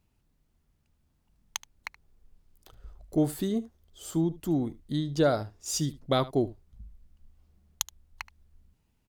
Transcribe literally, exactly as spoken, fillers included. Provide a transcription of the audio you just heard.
Kofi, sutu, ija, sik, bako.